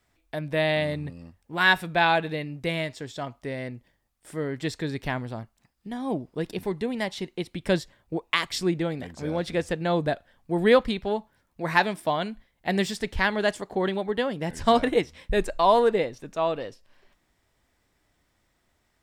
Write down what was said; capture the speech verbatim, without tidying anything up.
and then mm-hmm. laugh about it and dance or something for just because the camera's on. No, like if we're doing that shit, it's because we're actually doing that. Exactly. We want you guys to know that we're real people, we're having fun, and there's just a camera that's recording what we're doing. That's exactly. all it is. That's all it is. That's all it is.